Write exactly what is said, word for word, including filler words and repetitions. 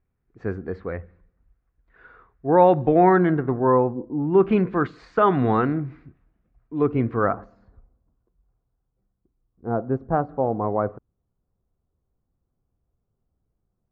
He says it this way. We're all born into the world looking for someone looking for us. Uh, this past fall, my wife